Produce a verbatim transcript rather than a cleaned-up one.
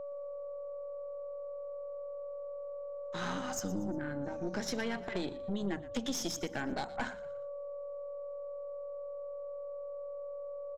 ああ、そうなんだ。昔はやっぱりみんな敵視してたんだ。